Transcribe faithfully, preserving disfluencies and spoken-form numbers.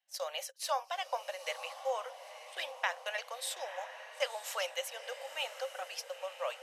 razones son para comprender mejor su impacto en el consumo, según fuentes y un documento provisto por Reuters.